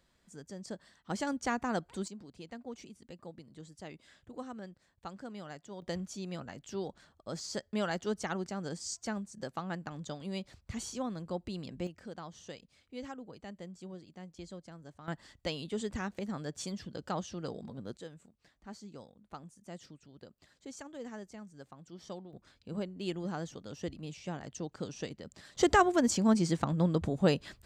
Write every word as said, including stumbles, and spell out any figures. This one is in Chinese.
的政策好像加大了租金补贴，但过去一直被诟病的就是在于，如果他们房客没有来做登记，没有来做呃没有来做加入这样的这样子的方案当中，因为他希望能够避免被课到税，因为他如果一旦登记或者一旦接受这样子的方案，等于就是他非常的清楚的告诉了我们的政府，他是有房子在出租的，所以相对他的这样子的房租收入也会列入他的所得税里面需要来做课税的，所以大部分的情况其实房东都不会